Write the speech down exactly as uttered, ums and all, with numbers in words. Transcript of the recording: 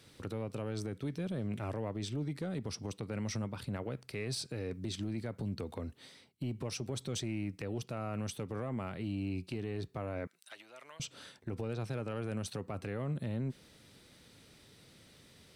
sobre todo a través de Twitter, en arroba bislúdica, y por supuesto tenemos una página web que es eh, bislúdica punto com. Y por supuesto, si te gusta nuestro programa y quieres para ayudarnos, lo puedes hacer a través de nuestro Patreon en